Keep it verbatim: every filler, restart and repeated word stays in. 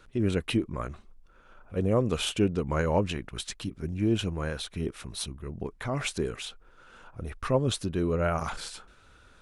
He was a cute man, and he understood that my object was to keep the news of my escape from Sir Gilbert Carstairs, and he promised to do what I asked.